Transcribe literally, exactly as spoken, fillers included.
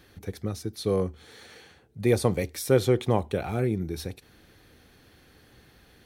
Textmässigt så det som växer så knakar är indie-sektorn.